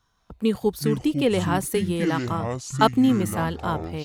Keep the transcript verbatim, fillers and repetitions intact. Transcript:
اپنی خوبصورتی کے لحاظ سے یہ علاقہ اپنی مثال آپ ہے۔